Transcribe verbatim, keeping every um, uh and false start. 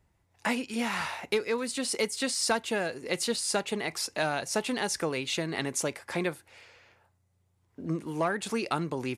I yeah, it it was just it's just such a it's just such an ex uh, such an escalation, and it's like kind of largely unbelievable